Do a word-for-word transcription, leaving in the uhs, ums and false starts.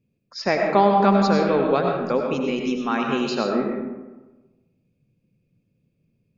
石崗金水路搵唔到便利店買汽水